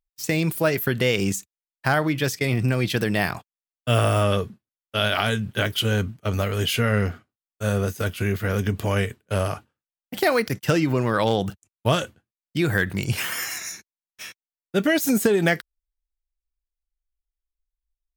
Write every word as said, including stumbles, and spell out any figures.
same flight for days. How are we just getting to know each other now? Uh, I, I actually, I'm not really sure. Uh, that's actually a fairly good point. Uh, I can't wait to kill you when we're old. What? You heard me. The person sitting next